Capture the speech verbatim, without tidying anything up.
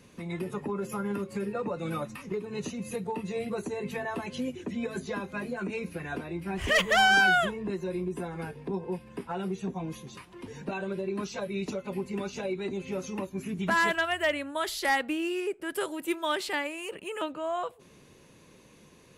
یه دو تا کورسان نوتلا با دونات، یه دونه چیپس گوجه‌ای با سرکه نمکی، پیاز جعفری هم حیف نبریم، پس یه دونه از این بذاریم بی زحمت. اوه اوه الان بیشتر خاموش میشه. برنامه داریم ما شبی چهار تا قوطی ماشایی بدیم خیاشو ماسموسی دیگه. برنامه داریم ما شبی دو تا قوطی ماشایی اینو گفت.